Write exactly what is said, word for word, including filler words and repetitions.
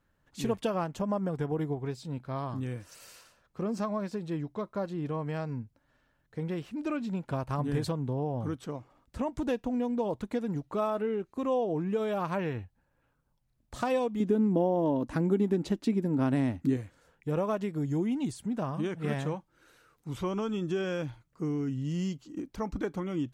실업자가 예. 한 천만 명 돼버리고 그랬으니까 예. 그런 상황에서 이제 유가까지 이러면 굉장히 힘들어지니까 다음 예. 대선도 그렇죠. 트럼프 대통령도 어떻게든 유가를 끌어올려야 할 타협이든 뭐 당근이든 채찍이든 간에 예. 여러 가지 그 요인이 있습니다. 예, 그렇죠. 예. 우선은 이제 그 이 트럼프 대통령이